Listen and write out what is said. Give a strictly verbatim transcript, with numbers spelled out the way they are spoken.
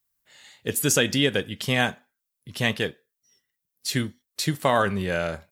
it's this idea that you can't you can't get too too far in the uh,